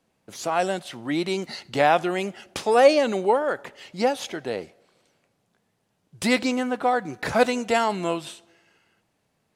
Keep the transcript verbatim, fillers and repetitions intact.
Silence, reading, gathering, play and work. Yesterday, digging in the garden, cutting down those